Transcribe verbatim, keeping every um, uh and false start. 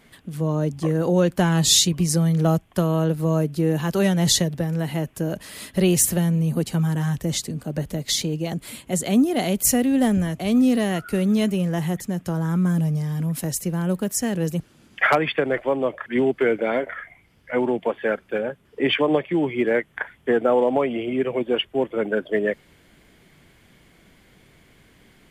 vagy oltási bizonylattal, vagy hát olyan esetben lehet részt venni, hogyha már átestünk a betegségen. Ez ennyire egyszerű lenne? Ennyire könnyedén lehetne talán már a nyáron fesztiválokat szervezni? Hál' Istennek vannak jó példák Európa szerte, és vannak jó hírek, például a mai hír, hogy a sportrendezvények